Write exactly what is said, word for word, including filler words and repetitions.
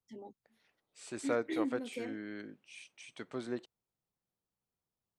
C'est ça, tu en fait, OK. tu tu tu te poses les